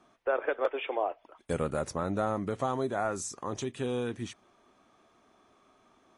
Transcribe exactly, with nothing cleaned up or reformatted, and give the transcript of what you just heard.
در خدمت شما هستم. ارادتمندم. بفرمایید از آنچه که پیش